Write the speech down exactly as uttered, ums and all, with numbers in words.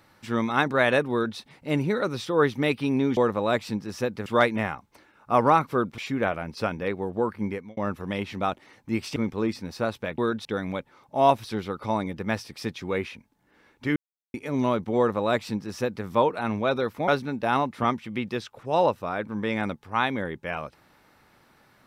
I'm Brad Edwards, and here are the stories making news. Board of Elections is set to right now. A Rockford shootout on Sunday. We're working to get more information about the exchange between police and the suspect words during what officers are calling a domestic situation. Tuesday, the Illinois Board of Elections is set to vote on whether former President Donald Trump should be disqualified from being on the primary ballot.